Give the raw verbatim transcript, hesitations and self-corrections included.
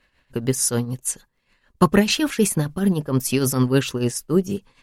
бессонница. Попрощавшись с напарником, Сьюзан вышла из студии,